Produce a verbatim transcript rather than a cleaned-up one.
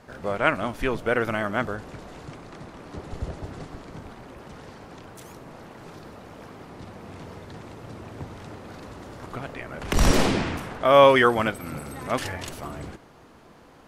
But I don't know, it feels better than I remember. Oh, God damn it. Oh, you're one of them. Okay, fine.